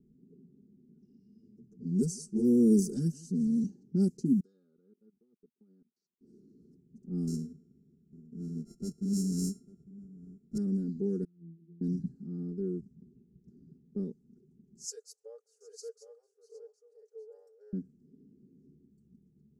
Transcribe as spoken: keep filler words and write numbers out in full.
And this was actually not too bad. I, I bought the plants. Um, found them at board and uh, they were about six bucks for six of them, so can't go wrong there.